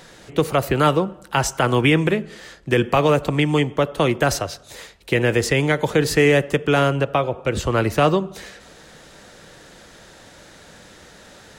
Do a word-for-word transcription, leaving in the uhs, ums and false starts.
fraccionado hasta noviembre del pago de estos mismos impuestos y tasas. Quienes deseen acogerse a este plan de pagos personalizado